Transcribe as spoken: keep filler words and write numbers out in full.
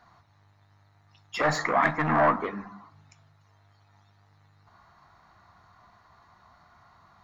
just like an organ.